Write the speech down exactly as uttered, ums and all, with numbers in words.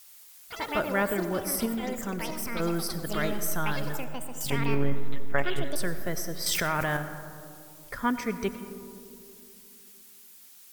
but rather what soon becomes exposed to the bright sun, the newest, freshest surface of strata, contradict